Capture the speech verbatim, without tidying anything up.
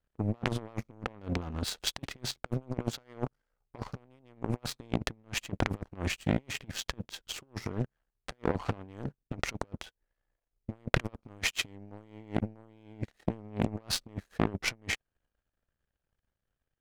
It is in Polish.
bardzo ważną rolę dla nas. Wstyd jest pewnego rodzaju ochronieniem własnej intymności i prywatności. Jeśli wstyd służy tej ochronie, na przykład mojej prywatności, mojej, moich własnych przemyśleń,